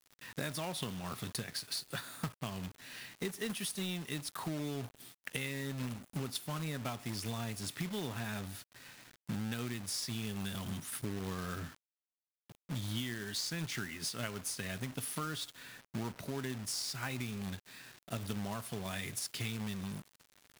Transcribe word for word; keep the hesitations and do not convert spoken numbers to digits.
That's also Marfa, Texas. um, it's interesting. It's cool. And what's funny about these lights is people have noted seeing them for years, centuries, I would say. I think the first reported sighting of the Marfa lights came in